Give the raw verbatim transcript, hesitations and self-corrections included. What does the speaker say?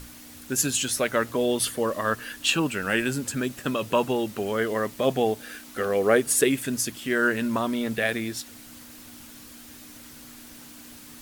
This is just like our goals for our children, right? It isn't to make them a bubble boy or a bubble girl, right? Safe and secure in mommy and daddy's